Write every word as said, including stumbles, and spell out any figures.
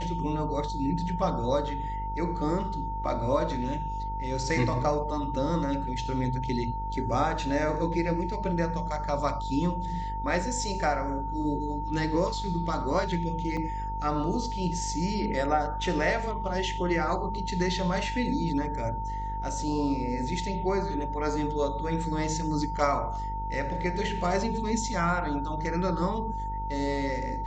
Bruno, eu gosto muito de pagode. Eu canto pagode, né? Eu sei tocar o tantã, né? Que é o instrumento aquele que bate, né? Eu, eu queria muito aprender a tocar cavaquinho. Mas assim, cara, o, o- o negócio do pagode é porque a música em si, ela te leva para escolher algo que te deixa mais feliz, né, cara? Assim, existem coisas, né? Por exemplo, a tua influência musical. É porque teus pais influenciaram. Então, querendo ou não, é,